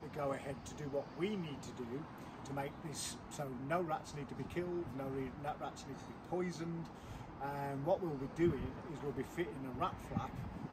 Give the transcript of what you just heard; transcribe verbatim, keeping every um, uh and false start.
the go ahead to do what we need to do to make this so no rats need to be killed, no rats need to be poisoned. And what we'll be doing is we'll be fitting a rat flap